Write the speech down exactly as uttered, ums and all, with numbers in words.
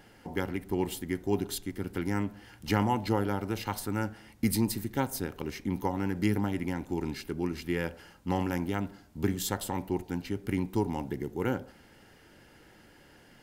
Javobgarlik to'g'risidagi kodeksga kiritilgan jamoat joylarida shaxsini identifikatsiya qilish imkonini bermaydigan ko'rinishda bo'lish deya nomlangan bir yuz sakson to'rtinchi prim to'rt moddaga ko'ra